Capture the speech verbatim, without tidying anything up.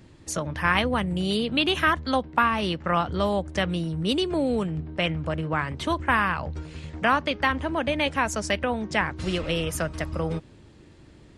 ส่งท้ายวันนี้มินิฮัทหลบไปเพราะโลกจะมีมินิมูนเป็นบริวารชั่วคราวรอติดตามทั้งหมดได้ในข่าวสดสายตรงจาก วี โอ เอ สดจากกรุง